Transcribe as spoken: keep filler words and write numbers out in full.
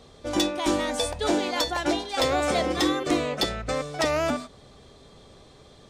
Canastú y la familia José Hernández.